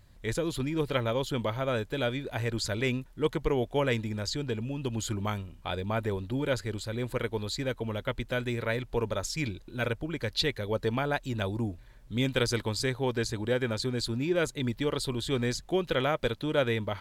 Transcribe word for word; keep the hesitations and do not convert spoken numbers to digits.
Estados Unidos trasladó su embajada de Tel Aviv a Jerusalén, lo que provocó la indignación del mundo musulmán. Además de Honduras, Jerusalén fue reconocida como la capital de Israel por Brasil, la República Checa, Guatemala y Nauru. Mientras el Consejo de Seguridad de Naciones Unidas emitió resoluciones contra la apertura de embajadas